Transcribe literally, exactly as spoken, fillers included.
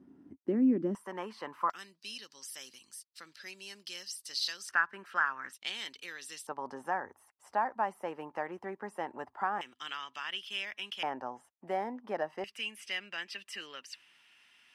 They're your destination for unbeatable savings. From premium gifts to show-stopping flowers and irresistible desserts. Start by saving thirty-three percent with Prime on all body care and candles. Then get a fifteen-stem bunch of tulips